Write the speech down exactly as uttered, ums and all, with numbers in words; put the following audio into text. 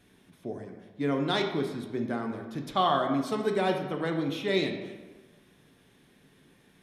for him. You know, Nyquist has been down there. Tatar. I mean, some of the guys at the Red Wings, Sheahan.